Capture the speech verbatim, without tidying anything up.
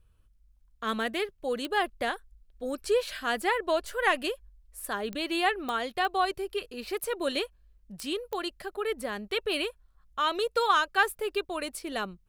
আমাদের পরিবারটা পঁচিশ হাজার বছর আগে সাইবেরিয়ার মাল্টা বয় থেকে এসেছে বলে জিন পরীক্ষা করে জানতে পেরে আমি তো আকাশ থেকে পড়েছিলাম!